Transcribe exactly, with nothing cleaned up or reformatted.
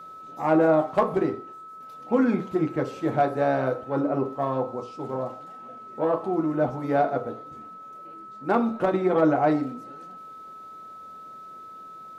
على قبره كل تلك الشهادات والألقاب والشهرة، وأقول له: يا أبت، نم قرير العين،